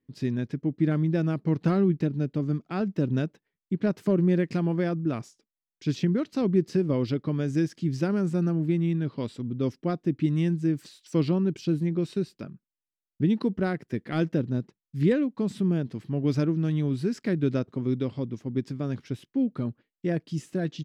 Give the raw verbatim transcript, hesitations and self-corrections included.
typu piramida na portalu internetowym Alternet i platformie reklamowej AdBlast. Przedsiębiorca obiecywał rzekome zyski w zamian za namówienie innych osób do wpłaty pieniędzy w stworzony przez niego system. W wyniku praktyk Alternet wielu konsumentów mogło zarówno nie uzyskać dodatkowych dochodów obiecywanych przez spółkę, jak i stracić